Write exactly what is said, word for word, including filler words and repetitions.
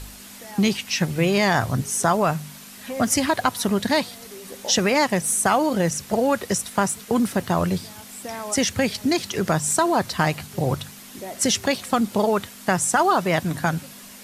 nicht schwer und sauer. Und sie hat absolut recht. Schweres, saures Brot ist fast unverdaulich. Sie spricht nicht über Sauerteigbrot. Sie spricht von Brot, das sauer werden kann.